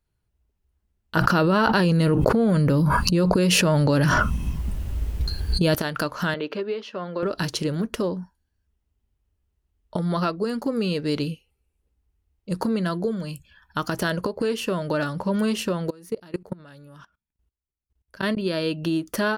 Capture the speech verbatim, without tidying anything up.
Akaba aine rukundo y'okweshongora yatandika kuhandiika ebyeshongoro akiri muto. Omu mwaka gw'enkumi ibiri ikumi na gumwe akatandika okweshongora nk'omweshongozi arikumanywa kandi yayegiita